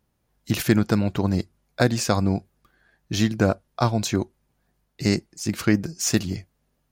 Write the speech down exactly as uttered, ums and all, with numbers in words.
Il fait notamment tourner Alice Arno, Gilda Arancio et Siegfried Cellier.